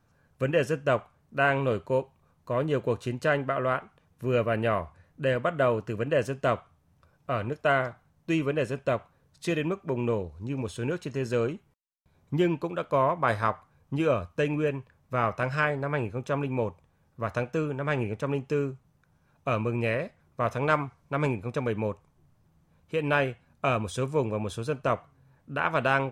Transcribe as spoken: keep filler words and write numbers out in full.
Vấn đề dân tộc đang nổi cộm, có nhiều cuộc chiến tranh bạo loạn, vừa và nhỏ, đều bắt đầu từ vấn đề dân tộc. Ở nước ta, tuy vấn đề dân tộc chưa đến mức bùng nổ như một số nước trên thế giới, nhưng cũng đã có bài học như ở Tây Nguyên vào tháng hai năm hai nghìn không trăm lẻ một và tháng tư năm hai nghìn không trăm lẻ bốn, ở Mường Nhé vào tháng năm năm hai nghìn không trăm mười một. Hiện nay, ở một số vùng và một số dân tộc đã và đang